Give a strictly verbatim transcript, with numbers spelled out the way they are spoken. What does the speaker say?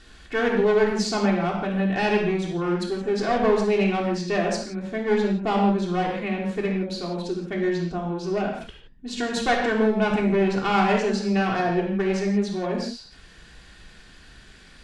Judd lowered his summing up and had added these words with his elbows leaning on his desk and the fingers and thumb of his right hand fitting themselves to the fingers and thumb of his left. Mister Inspector moved nothing but his eyes as he now added, raising his voice,